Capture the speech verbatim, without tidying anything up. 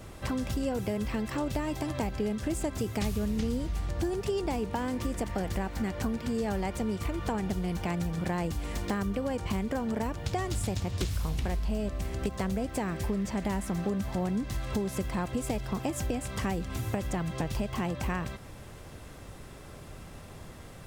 ท่องเที่ยวเดินทางเข้าได้ตั้งแต่เดือนพฤศจิกายนนี้พื้นที่ใดบ้างที่จะเปิดรับนักท่องเที่ยวและจะมีขั้นตอนดำเนินการอย่างไรตามด้วยแผนรองรับด้านเศรษฐกิจของประเทศติดตามได้จากคุณชฎาสมบูรณ์ผลผู้สื่อข่าวพิเศษของ เอส บี เอส ไทยประจำประเทศไทยค่ะ